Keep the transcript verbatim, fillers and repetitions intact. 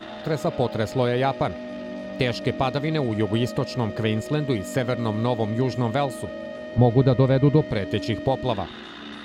Tresa potreslo je Japan. Teške padavine u jugoistočnom Queenslandu i severnom Novom Južnom Velsu mogu da dovedu do pretećih poplava.